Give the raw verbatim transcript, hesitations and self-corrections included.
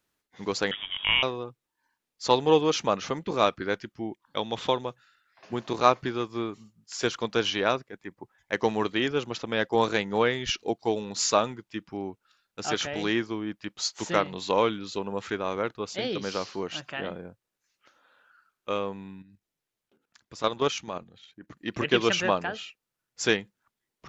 Não conseguem nada. Só demorou duas semanas, foi muito rápido. É tipo, é uma forma muito rápida de, de seres contagiado, que é tipo, é com mordidas, mas também é com arranhões ou com sangue, tipo, a ser Ok. expelido e tipo, se tocar Sim. nos olhos ou numa ferida aberta ou assim, também já Eish, foste. ok. Yeah, yeah. Ahm, passaram duas semanas. E, por- e Eu porquê tive duas sempre dentro de casa? semanas? Sim,